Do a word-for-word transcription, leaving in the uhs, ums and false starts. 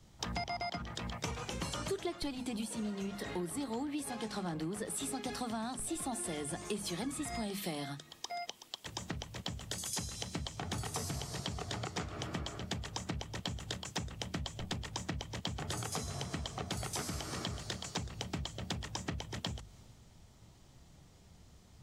Toute l'actualité du six minutes au zéro huit cent quatre-vingt-douze six cent quatre-vingt-un six cent seize et sur m six point f r.